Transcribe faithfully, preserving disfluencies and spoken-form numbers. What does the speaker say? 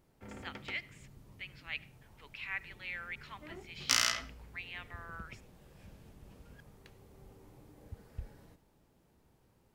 subjects, things like vocabulary, composition, grammar.